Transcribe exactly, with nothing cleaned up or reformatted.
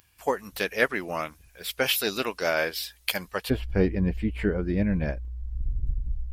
important that everyone, especially little guys, can participate in the future of the Internet.